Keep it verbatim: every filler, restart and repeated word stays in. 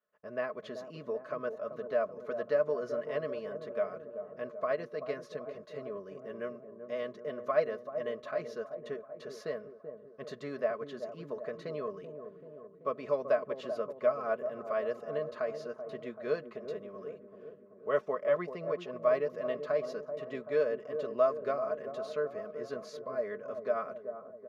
And that which is evil cometh of the devil, for the devil is an enemy unto God, and fighteth against him continually, and, and inviteth and enticeth to, to sin, and to do that which is evil continually. But behold, that which is of God inviteth and enticeth to do good continually. Wherefore everything which inviteth and enticeth to do good, and to love God, and to serve him, is inspired of God.